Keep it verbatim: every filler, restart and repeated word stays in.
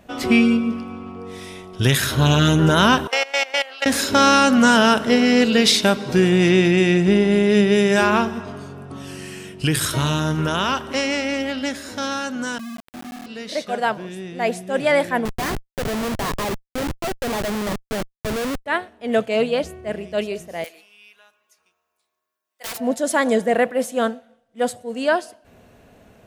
לך נאה, לך נאה לשבח, לך נאה, לך נאה לשבח. Recordamos, la historia de Hanukkah se remonta al tiempo de la dominación helénica en lo que hoy es territorio israelí. Tras muchos años de represión, los judíos